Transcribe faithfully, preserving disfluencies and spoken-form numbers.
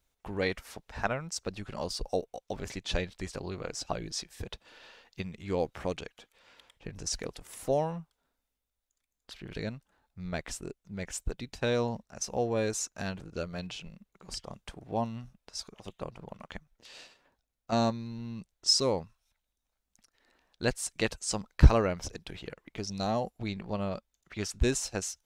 great for patterns, but you can also obviously change these W values how you see fit in your project. Change the scale to four. Let's read it again. Max the max the detail as always, and the dimension goes down to one. This goes also down to one. Okay. Um. So let's get some color ramps into here, because now we wanna because this has